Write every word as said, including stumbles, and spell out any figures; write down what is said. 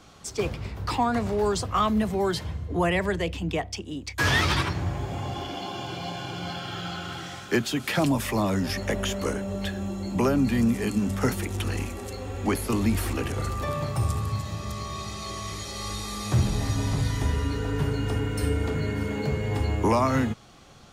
Stick carnivores, omnivores, whatever they can get to eat. It's a camouflage expert, blending in perfectly with the leaf litter. Large